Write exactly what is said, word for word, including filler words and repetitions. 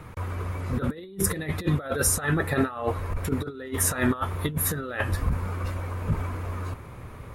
The bay is connected by the Saimaa Canal to the Lake Saimaa in Finland.